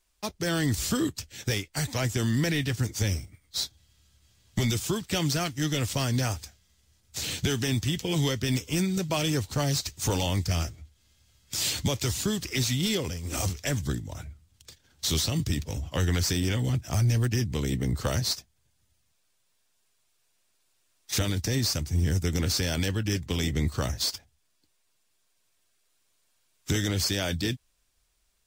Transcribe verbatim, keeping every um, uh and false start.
not bearing fruit. They act like they're many different things. When the fruit comes out, you're going to find out. There have been people who have been in the body of Christ for a long time, but the fruit is yielding of everyone. So some people are going to say, you know what? I never did believe in Christ. Trying to tell you something here. They're going to say, I never did believe in Christ. They're going to say, I did